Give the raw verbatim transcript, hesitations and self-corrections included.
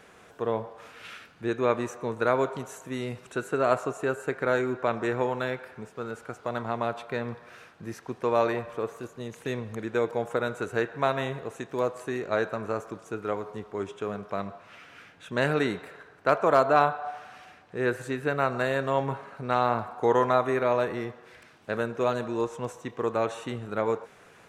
pro vědu a výzkum zdravotnictví, předseda Asociace krajů, pan Běhounek. My jsme dneska s panem Hamáčkem diskutovali prostřednictvím videokonference s hejtmany o situaci a je tam zástupce zdravotních pojišťoven, pan Šmehlík. Tato rada je zřízena nejenom na koronavir, ale i eventuálně budoucnosti pro další zdravotní